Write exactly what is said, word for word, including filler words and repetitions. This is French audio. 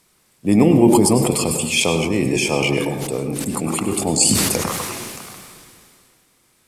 Les nombres représentent le trafic chargé et déchargé en tonnes, y compris le transit.